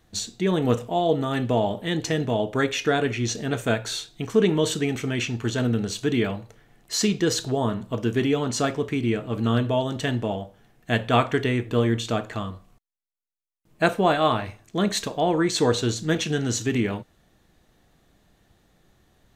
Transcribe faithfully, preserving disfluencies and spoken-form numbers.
dealing with all nine ball and ten ball brake strategies and effects, including most of the information presented in this video, see Disc one of the Video Encyclopedia of nine ball and ten ball at D R Dave Billiards dot com. F Y I, links to all resources mentioned in this video